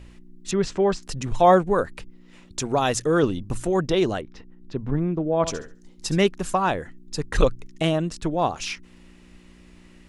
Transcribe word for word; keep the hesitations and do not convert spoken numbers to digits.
She was forced to do hard work, to rise early before daylight, to bring the water, to make the fire, to cook, and to wash.